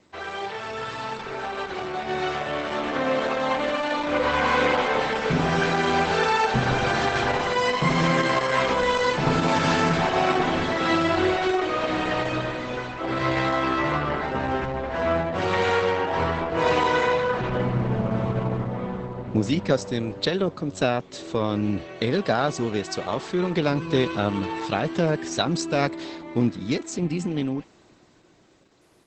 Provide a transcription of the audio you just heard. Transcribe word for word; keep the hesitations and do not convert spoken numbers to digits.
Musik aus dem Cellokonzert von Elgar, so wie es zur Aufführung gelangte, am Freitag, Samstag und jetzt in diesen Minuten